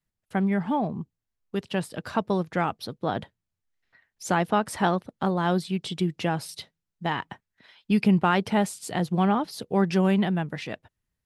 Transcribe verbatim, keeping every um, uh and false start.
from your home with just a couple of drops of blood. Cyphox Health allows you to do just that. You can buy tests as one-offs or join a membership.